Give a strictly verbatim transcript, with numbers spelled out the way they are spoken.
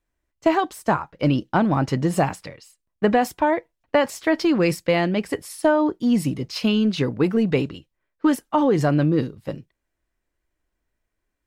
to help stop any unwanted disasters. The best part? That stretchy waistband makes it so easy to change your wiggly baby, who is always on the move and